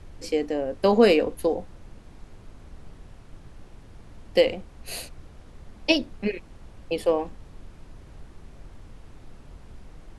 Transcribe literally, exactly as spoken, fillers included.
些的都会有做。对，哎，嗯，你说。